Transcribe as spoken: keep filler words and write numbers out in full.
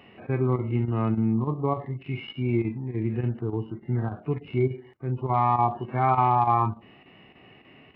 țărilor din nordul Africii și, evident, o susținere a Turciei pentru a putea